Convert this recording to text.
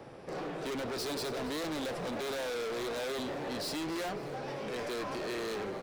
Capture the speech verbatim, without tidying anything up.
Tiene presencia también en la frontera de Israel y Siria. Este, eh,